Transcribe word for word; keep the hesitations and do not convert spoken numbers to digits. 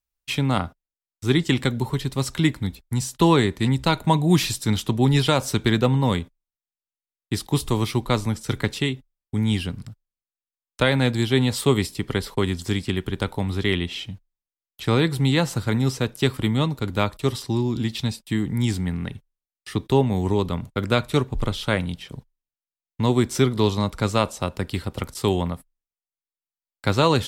Зритель как бы хочет воскликнуть: «Не стоит, я не так могуществен, чтобы унижаться передо мной». Искусство вышеуказанных циркачей унижено. Тайное движение совести происходит в зрителе при таком зрелище. Человек-змея сохранился от тех времен, когда актер слыл личностью низменной, шутом и уродом, когда актер попрошайничал. Новый цирк должен отказаться от таких аттракционов. Казалось,